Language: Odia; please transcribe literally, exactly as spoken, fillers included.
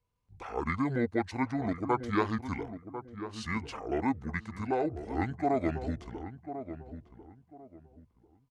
ଧାଡ଼ିରେ ମୋ ପଛରେ ଯୋଉ ଲୋକଟା ଠିଆ ହେଇଥିଲା ସିଏ ଝାଳରେ ବୁଡ଼ିକି ଥିଲା ଆଉ ଭୟଙ୍କର ଗନ୍ଧଉଥିଲା।